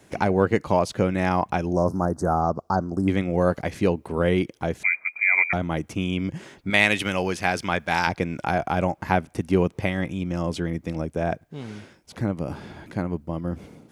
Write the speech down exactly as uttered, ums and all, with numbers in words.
I work at Costco now. I love my job. I'm leaving work. I feel great. I feel by my team. Management always has my back, and I, I don't have to deal with parent emails or anything like that. Hmm. It's kind of a kind of a bummer.